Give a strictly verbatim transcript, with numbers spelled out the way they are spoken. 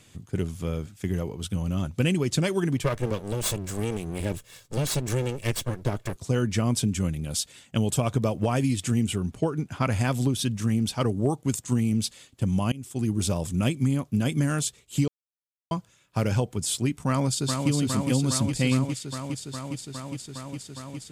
could have uh, figured out what was going on. But anyway, tonight we're going to be talking about lucid dreaming. We have lucid dreaming expert Doctor Claire Johnson joining us, and we'll talk about why these dreams are important, how to have lucid dreams, how to work with dreams to mindfully resolve nightmare, nightmares, heal, how to help with sleep paralysis, paralysis healing from illness and pain.